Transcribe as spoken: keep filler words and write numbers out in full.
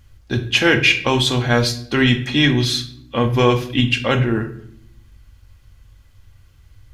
The church also has three pews above each other.